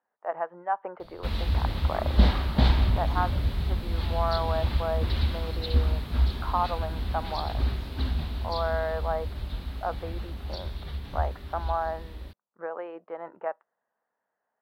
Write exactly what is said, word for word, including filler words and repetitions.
that has nothing to do with impact play. That has to do more with, like, maybe coddling someone, or, like, a baby kink. Like, someone really didn't get